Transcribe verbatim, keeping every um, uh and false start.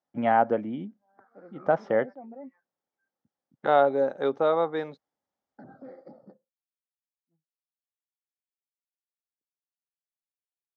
alinhado ali e tá certo. Cara, eu tava vendo.